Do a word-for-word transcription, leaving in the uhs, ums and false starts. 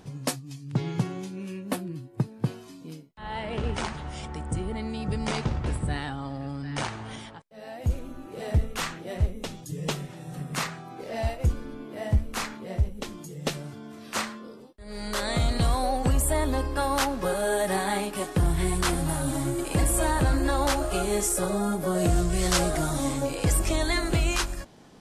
They didn't even make the sound. Yeah, yeah, yeah, yeah, yeah, yeah, yeah, yeah. And I know we said let go, but I kept on hanging on. Inside I know it's over, you're really gone. It's killing me.